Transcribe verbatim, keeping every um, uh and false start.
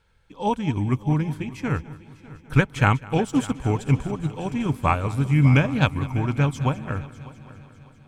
Audio recording feature. Clipchamp also supports important audio files that you may have recorded elsewhere.